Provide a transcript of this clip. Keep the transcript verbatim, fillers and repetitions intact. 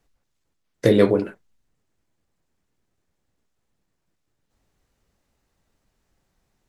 Tele buena.